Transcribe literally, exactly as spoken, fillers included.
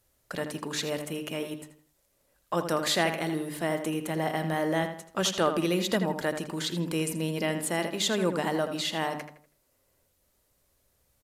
kratikus értékeit. A tagság előfeltétele emellett a stabil és demokratikus intézményrendszer és a jogállamiság.